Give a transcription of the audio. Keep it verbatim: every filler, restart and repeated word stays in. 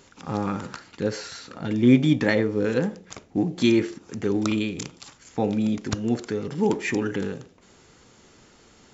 uh there's a lady driver who gave the way for me to move the road shoulder